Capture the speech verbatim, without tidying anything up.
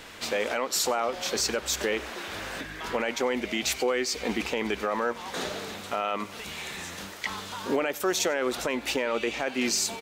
I don't slouch, I sit up straight. When I joined the Beach Boys and became the drummer, um, when I first joined, I was playing piano. They had these